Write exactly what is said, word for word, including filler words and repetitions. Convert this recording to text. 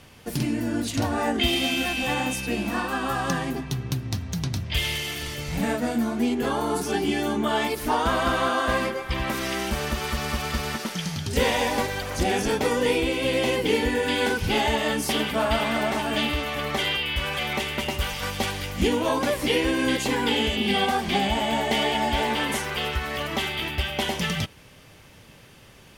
If you try leaving the past behind, heaven only knows what you might find. Dare, dare to believe you can survive. You hold the future in your hands.